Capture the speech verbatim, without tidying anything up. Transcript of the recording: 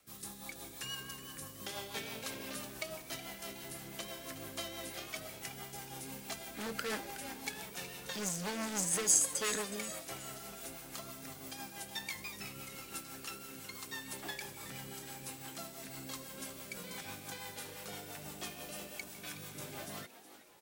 Ну-ка, извини за стерву.